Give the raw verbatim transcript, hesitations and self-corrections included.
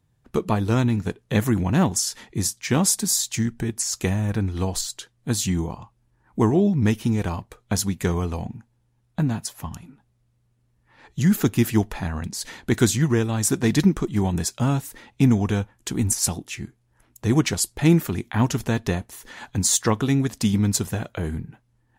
but by learning that everyone else is just as stupid, scared, and lost as you are. We're all making it up as we go along, and that's fine. You forgive your parents because you realize that they didn't put you on this earth in order to insult you. They were just painfully out of their depth and struggling with demons of their own.